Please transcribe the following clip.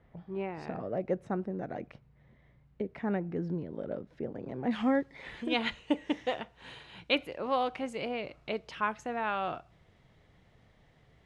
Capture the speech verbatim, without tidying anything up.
Yeah. So, like, it's something that, like, it kind of gives me a little feeling in my heart. Yeah. It's, well, because it, it talks about